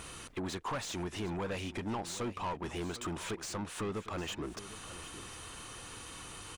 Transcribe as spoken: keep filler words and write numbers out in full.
It was a question with him whether he could not so part with him as to inflict some further punishment.